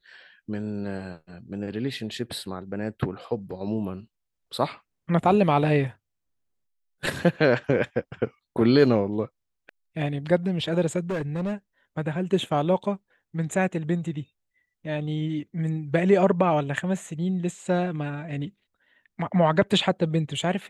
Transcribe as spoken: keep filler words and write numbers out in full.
من من الريليشن شيبس مع البنات والحب عموما، صح؟ انا اتعلم عليا. كلنا والله. يعني بجد مش قادر اصدق ان انا ما دخلتش في علاقة من ساعة البنت دي. يعني من بقالي اربع ولا خمس سنين لسه ما يعني ما ما عجبتش حتى ببنت، مش عارف